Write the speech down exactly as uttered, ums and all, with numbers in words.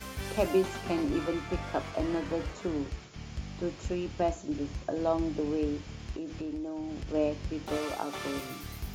Cabbies can even pick up another two to three passengers along the way if they know where people are going.